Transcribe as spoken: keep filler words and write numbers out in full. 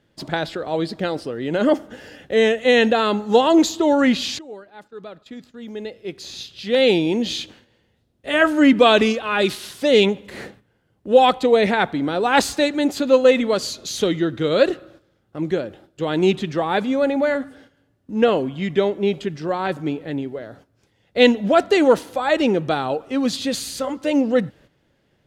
a pastor, always a counselor, you know? And, and um, long story short, after about a two, three minute exchange, everybody, I think, walked away happy. My last statement to the lady was, so you're good? I'm good. Do I need to drive you anywhere? No, you don't need to drive me anywhere. And what they were fighting about, it was just something ridiculous.